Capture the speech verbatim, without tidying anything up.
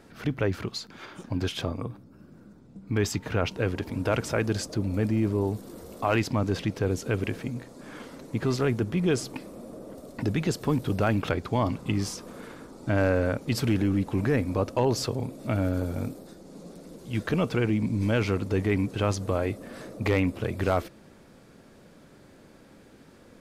Free playthroughs on this channel. Basic crashed everything. Darksiders two, Medieval, Alice Madness Returns, everything. Because like the biggest the biggest point to Dying Light one is uh, it's really really cool game, but also uh, you cannot really measure the game just by gameplay, graphics.